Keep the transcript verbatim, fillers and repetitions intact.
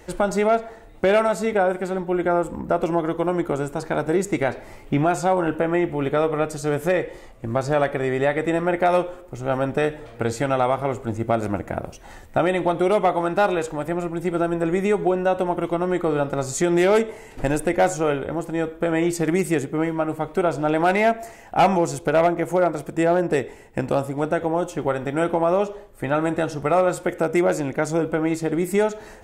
expansivas, pero aún así, cada vez que salen publicados datos macroeconómicos de estas características, y más aún el P M I publicado por el H S B C, en base a la credibilidad que tiene el mercado, pues obviamente presiona a la baja los principales mercados. También en cuanto a Europa, comentarles, como decíamos al principio también del vídeo, buen dato macroeconómico durante la sesión de hoy. En este caso el, hemos tenido P M I servicios y P M I manufacturas en Alemania. Ambos esperaban que fueran respectivamente en torno a cincuenta coma ocho y cuarenta y nueve coma dos. Finalmente han superado las expectativas, y en el caso del P M I servicios